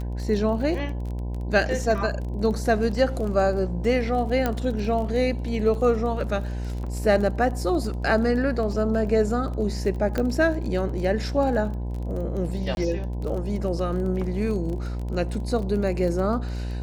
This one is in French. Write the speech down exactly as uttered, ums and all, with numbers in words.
C'est genré? Mmh, Enfin, c'est ça ça. va... Donc ça veut dire qu'on va dégenrer un truc genré, puis le regenrer. Enfin, ça n'a pas de sens. Amène-le dans un magasin où c'est pas comme ça. Il y, en- il y a le choix là. On, on vit, Bien euh, sûr. on vit dans un milieu où on a toutes sortes de magasins.